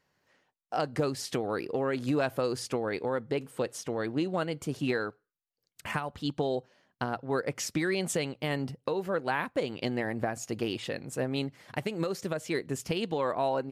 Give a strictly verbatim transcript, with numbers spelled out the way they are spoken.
a ghost story or a U F O story or a Bigfoot story. We wanted to hear how people uh, were experiencing and overlapping in their investigations. I mean, I think most of us here at this table are all in